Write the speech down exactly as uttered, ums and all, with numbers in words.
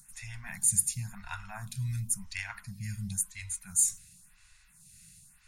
Thema existieren Anleitungen zum Deaktivieren des Dienstes.